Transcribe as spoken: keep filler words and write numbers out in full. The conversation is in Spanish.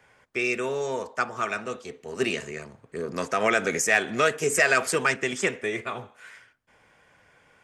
pero estamos hablando que podrías, digamos. Eh, No estamos hablando que sea, no es que sea la opción más inteligente, digamos.